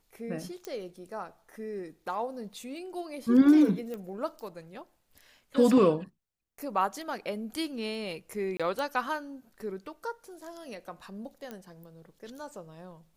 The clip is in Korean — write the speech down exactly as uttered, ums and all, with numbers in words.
그 네. 실제 얘기가 그 나오는 주인공의 실제 음, 얘기는 몰랐거든요. 그래서 저도요. 그 마지막 엔딩에 그 여자가 한 그 똑같은 상황이 약간 반복되는 장면으로 끝나잖아요.